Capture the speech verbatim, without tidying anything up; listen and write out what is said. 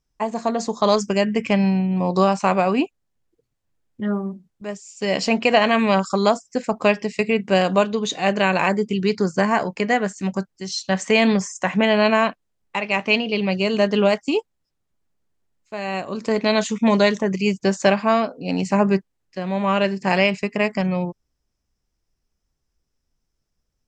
عايزة اخلص وخلاص، بجد كان موضوع صعب قوي. اه. بس عشان كده انا ما خلصت فكرت في فكرة ب- برضو مش قادرة على قعدة البيت والزهق وكده، بس ما كنتش نفسيا مستحملة ان انا ارجع تاني للمجال ده دلوقتي. فقلت ان انا اشوف موضوع التدريس ده. الصراحة يعني صاحبة ماما عرضت عليا الفكرة، كانوا